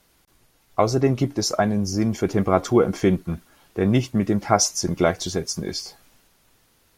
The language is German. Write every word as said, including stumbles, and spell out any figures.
Außerdem gibt es einen Sinn für Temperaturempfinden, der nicht mit dem Tastsinn gleichzusetzen ist.